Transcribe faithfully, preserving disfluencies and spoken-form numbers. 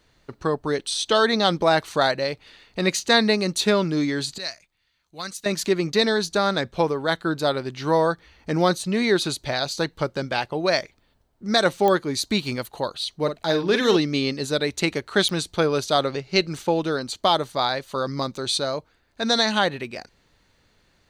appropriate starting on Black Friday and extending until New Year's Day. Once Thanksgiving dinner is done, I pull the records out of the drawer, and once New Year's has passed, I put them back away. Metaphorically speaking, of course. What I literally mean is that I take a Christmas playlist out of a hidden folder in Spotify for a month or so, and then I hide it again.